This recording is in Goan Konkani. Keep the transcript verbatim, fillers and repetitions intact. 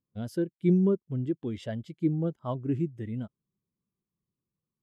हांगासर किंमत म्हणजे पयशांची किंमत हांव गृहीत धरिना.